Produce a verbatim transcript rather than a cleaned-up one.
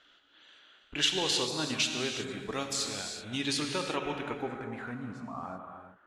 Пришло осознание, что эта вибрация не результат работы какого-то механизма, а